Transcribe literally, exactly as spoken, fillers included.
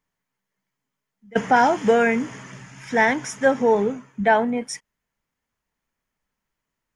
The Pau burn flanks the hole down its